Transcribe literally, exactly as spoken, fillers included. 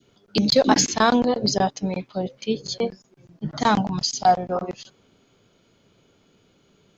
Ibyo asanga bizatuma iyi politike itanga umusaruro wifuza